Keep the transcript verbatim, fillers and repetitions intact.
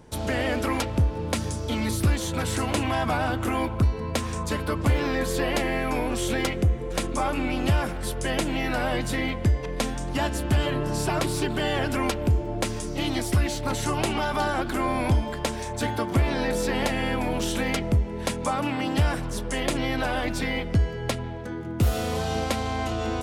Друг, и не слышно шума вокруг. Те, кто были, все ушли. Вам меня теперь не найти. Я теперь сам себе друг, и не слышно шума вокруг. Те, кто были, все ушли. Вам меня теперь не найти.